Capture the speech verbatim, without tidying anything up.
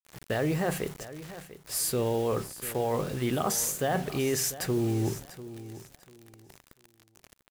there you have it. So for the last step is to